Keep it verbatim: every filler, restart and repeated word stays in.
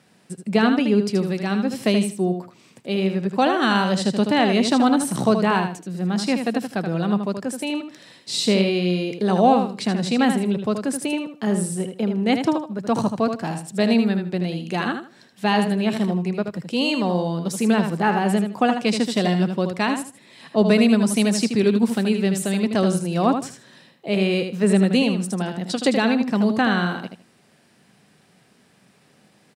גם ביוטיוב וגם בפייסבוק, ובכל הרשתות האלה יש המון הסחות דעת, ומה שיפה דווקא בעולם הפודקאסטים, שלרוב כשאנשים מאזינים לפודקאסטים, אז הם נטו בתוך הפודקאסט, בין אם הם בנהיגה, ואז נניח הם עומדים בפקקים, או נוסעים לעבודה, ואז הם כל הקשב שלהם לפודקאסט, או בין אם הם עושים איזושהי פעילות גופנית, והם שמים את האוזניות, וזה מדהים, זאת אומרת, אני חושבת שגם עם כמות ה...